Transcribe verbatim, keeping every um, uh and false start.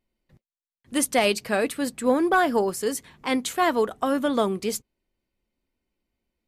The stagecoach was drawn by horses and travelled over long distances.